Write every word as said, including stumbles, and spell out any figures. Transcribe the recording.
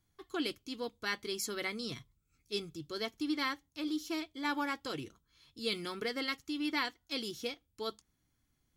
colectivo Patria y Soberanía. En tipo de actividad, elige laboratorio y en nombre de la actividad, elige podcast.